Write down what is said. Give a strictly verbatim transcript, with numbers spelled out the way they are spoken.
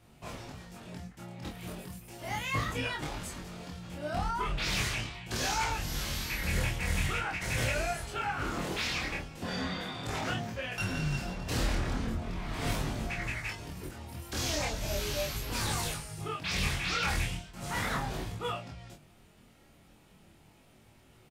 Damn it!